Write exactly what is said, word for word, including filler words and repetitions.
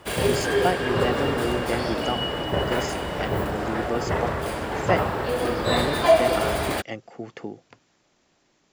Despite you never knowing them without this unbelievable spot, fact you manage them are quick and cool too.